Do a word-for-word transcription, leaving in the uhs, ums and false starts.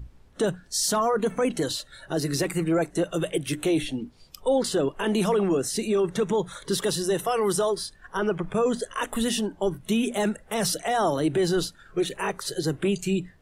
to Sarah de Freitas as Executive Director of Education. Also, Andy Hollingworth, C E O of Tuple, discusses their final results and the proposed acquisition of D M S L, a business which acts as a B T